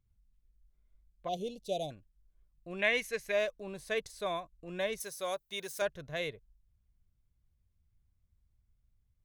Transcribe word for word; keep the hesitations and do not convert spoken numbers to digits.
पहिल चरणः उन्नैस सए उनसठि सँ उन्नैस सए तिरसठि धरि।